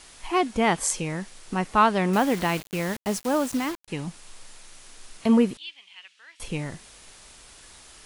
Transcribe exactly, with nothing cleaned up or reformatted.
had deaths here. My father and mother died here, as well as Matthew. And we've even had a birth here.